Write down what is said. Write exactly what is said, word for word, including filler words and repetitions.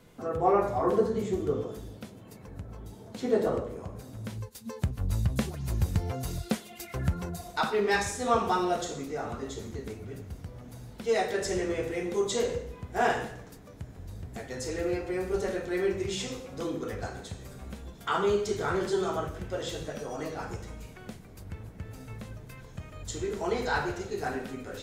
আপনার বলার ধরনটা যদি সুন্দর হয় সেটা জনপ্রিয় হবে। আপনি ম্যাক্সিমাম বাংলা ছবিতে আমাদের ছবিতে দেখবেন যে একটা ছেলে মেয়ে প্রেম করছে, হ্যাঁ একটা ছেলে মেয়ে প্রেম করছে, একটা প্রেমের দৃশ্য ধুম করে গানে চলে। আমি একটি গানের জন্য আমার প্রিপারেশন থাকে অনেক আগে থেকে, ছবির অনেক আগে থেকে গানের প্রিপারেশন।